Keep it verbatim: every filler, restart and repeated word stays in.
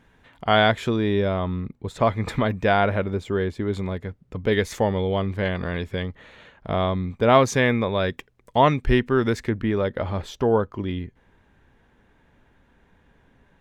I actually um, was talking to my dad ahead of this race. He wasn't like a, the biggest Formula One fan or anything. Um, that I was saying that, like, on paper, this could be like a historically